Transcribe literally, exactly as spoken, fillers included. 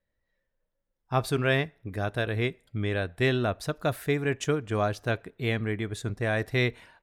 आप सुन रहे हैं गाता रहे मेरा दिल, आप सबका फेवरेट शो जो आज तक एएम रेडियो पे सुनते आए थे।